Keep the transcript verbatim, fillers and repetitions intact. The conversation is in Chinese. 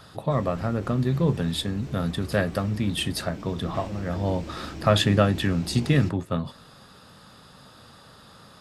块儿吧，它的钢结构本身，呃，就在当地去采购就好了。然后它涉及到这种机电部分，